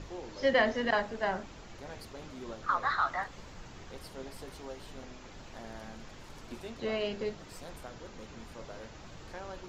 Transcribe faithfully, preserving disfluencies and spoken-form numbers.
是的，是的，是的。好的，好的。对对。